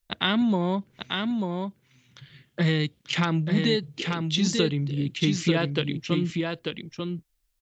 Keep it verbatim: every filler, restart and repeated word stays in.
اما اما کمبود کمبود چیز داریم دیگه، کیفیت داریم، چون کیفیت داریم چون